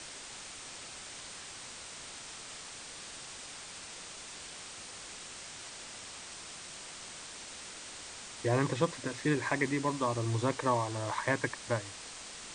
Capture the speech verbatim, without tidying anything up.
يعني انت شفت تأثير الحاجة دي برضه على المذاكرة وعلى حياتك الباقية؟